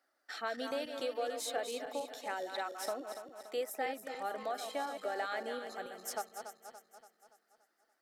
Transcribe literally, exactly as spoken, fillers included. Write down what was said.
हामीले केवल शरीरको ख्याल राख्छौं, त्यसलाई धर्मस्य गलानी भनिन्छ।